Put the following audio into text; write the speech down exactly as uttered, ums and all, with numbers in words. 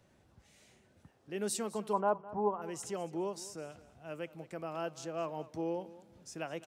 Les notions incontournables pour investir en bourse avec mon camarade Gérard Rampeau, c'est la réclamation.